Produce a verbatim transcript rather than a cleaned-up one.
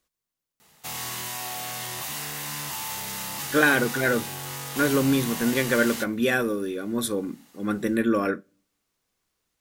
Claro, claro. No es lo mismo, tendrían que haberlo cambiado, digamos, o, o mantenerlo al...